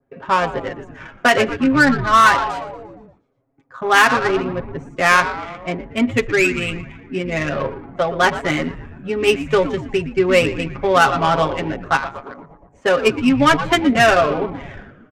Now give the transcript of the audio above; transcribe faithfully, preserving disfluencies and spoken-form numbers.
positives. But if you are not collaborating with the staff and integrating, you know, the lesson, you may still just be doing a pull-out model in the classroom. So if you want to know